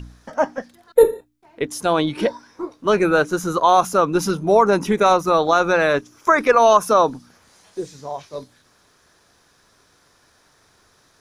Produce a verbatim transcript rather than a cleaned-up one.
It's snowing. You can't look at this. This is awesome. This is more than two thousand eleven, and it's freaking awesome. This is awesome.